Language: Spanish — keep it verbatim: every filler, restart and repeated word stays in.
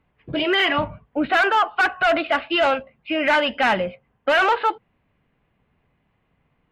Primero, usando factorización sin radicales, podemos